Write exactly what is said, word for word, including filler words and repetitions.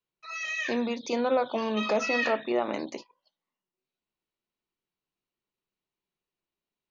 invirtiendo la comunicación rápidamente